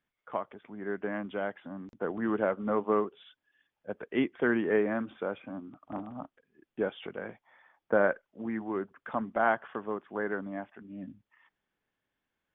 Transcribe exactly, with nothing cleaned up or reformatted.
caucus leader, Darren Jackson, that we would have no votes at the eight thirty a.m. session uh, yesterday, that we would come back for votes later in the afternoon.